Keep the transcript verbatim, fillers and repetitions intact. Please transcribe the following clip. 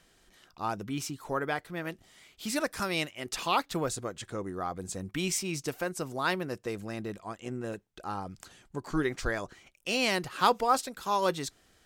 Uh, the B C quarterback commitment. He's going to come in and talk to us about Jacoby Robinson, B C's defensive lineman that they've landed on in the um, recruiting trail, and how Boston College is